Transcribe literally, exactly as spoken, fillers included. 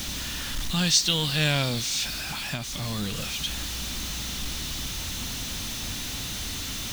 I still have a half hour left.